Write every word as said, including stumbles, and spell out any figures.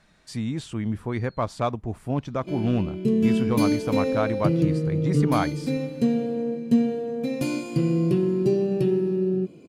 isso e me foi repassado por fonte da coluna, disse o jornalista Macário Batista, e disse mais: